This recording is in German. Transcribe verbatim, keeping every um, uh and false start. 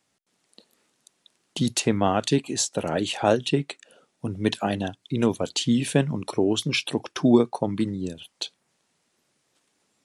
Die Thematik ist reichhaltig und mit einer innovativen und großen Struktur kombiniert.